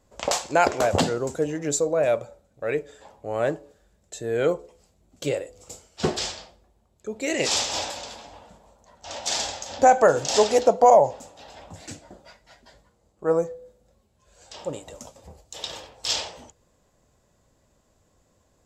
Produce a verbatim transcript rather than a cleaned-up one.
Not Labradoodle, because you're just a lab. Ready? One, two, get it. Go get it. Pepper, go get the ball. Really? What are you doing?